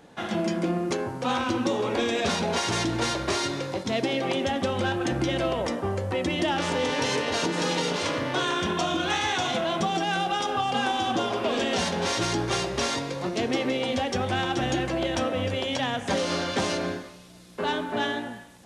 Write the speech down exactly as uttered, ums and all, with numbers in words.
Es que mi vida yo la prefiero vivir así, vivir así. Bamboleo, bamboleo, bamboleo, bamboleo. Porque mi vida yo la prefiero vivir así. Pam, pam.